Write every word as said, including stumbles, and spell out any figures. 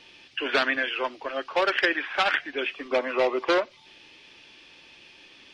تو زمین اجرا میکنه و کار خیلی سختی داشتیم در این رابطه.